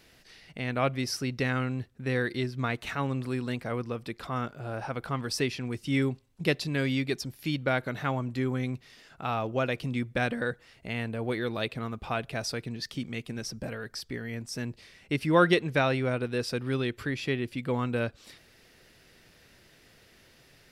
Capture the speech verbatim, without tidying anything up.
And obviously down there is my Calendly link. I would love to con- uh, have a conversation with you, get to know you, get some feedback on how I'm doing, uh, what I can do better, and uh, what you're liking on the podcast, so I can just keep making this a better experience. And if you are getting value out of this, I'd really appreciate it if you go on to